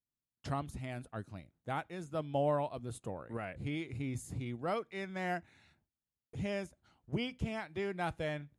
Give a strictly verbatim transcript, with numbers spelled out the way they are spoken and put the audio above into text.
Trump's hands are clean. That is the moral of the story. Right. He he's he wrote in there his we can't do nothing.